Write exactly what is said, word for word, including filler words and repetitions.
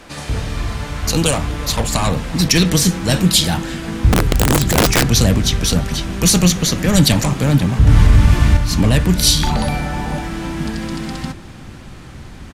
真的啦，超杀了！这绝对不是来不及啊！你这绝对不是来不及，不是来不及，不是不是不是，不要乱讲话，不要乱讲话，什么来不及？